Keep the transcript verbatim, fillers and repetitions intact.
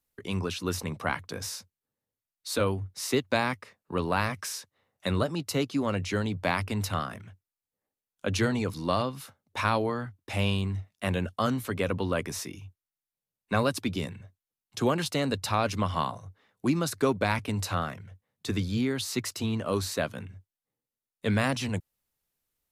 English listening practice. So sit back, relax, and let me take you on a journey back in time. A journey of love, power, pain, and an unforgettable legacy. Now let's begin. To understand the Taj Mahal, we must go back in time to the year sixteen oh seven. Imagine a